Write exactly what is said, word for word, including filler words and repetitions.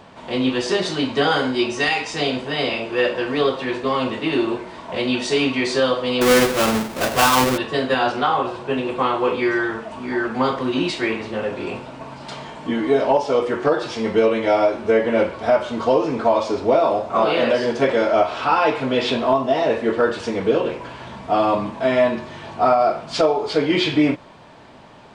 And you've essentially done the exact same thing that the realtor is going to do, and you've saved yourself anywhere from a thousand to ten thousand dollars, depending upon what your your monthly lease rate is going to be. You also, if you're purchasing a building, uh, they're going to have some closing costs as well, oh, uh, yes. and they're going to take a, a high commission on that if you're purchasing a building. Um, and uh, so, so you should be